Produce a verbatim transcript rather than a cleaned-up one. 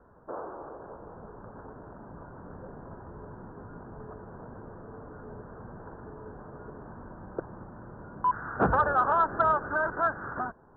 Spotted a hostile sniper.